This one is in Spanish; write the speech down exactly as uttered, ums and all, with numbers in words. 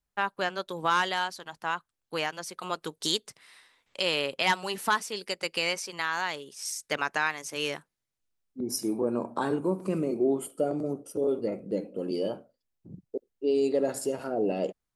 estabas cuidando tus balas o no estabas cuidando así como tu kit, eh, era muy fácil que te quedes sin nada y s- te mataban enseguida. Y sí, bueno, algo que me gusta mucho de, de actualidad, eh, gracias a la